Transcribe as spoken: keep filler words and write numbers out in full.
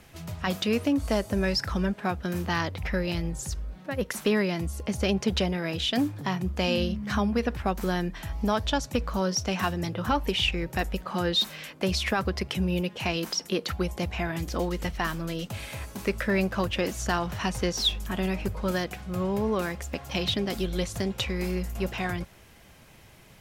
I do think that the most common problem that Koreans experience is the intergeneration. Um, they mm. come with a problem not just because they have a mental health issue, but because they struggle to communicate it with their parents or with their family. The Korean culture itself has this, I don't know if you call it rule or expectation, that you listen to your parents.